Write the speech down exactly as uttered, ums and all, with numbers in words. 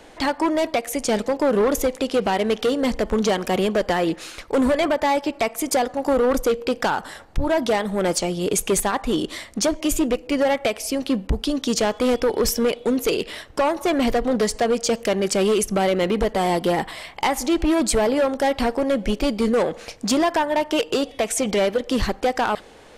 ठाकुर ने टैक्सी चालकों को रोड सेफ्टी के बारे में कई महत्वपूर्ण जानकारियां बताई। उन्होंने बताया कि टैक्सी चालकों को रोड सेफ्टी का पूरा ज्ञान होना चाहिए। इसके साथ ही जब किसी व्यक्ति द्वारा टैक्सियों की बुकिंग की जाती है तो उसमें उनसे कौन से महत्वपूर्ण दस्तावेज चेक करने चाहिए, इस बारे में भी बताया गया। एसडीपीओ ज्वाली ओमकार ठाकुर ने बीते दिनों जिला कांगड़ा के एक टैक्सी ड्राइवर की हत्या का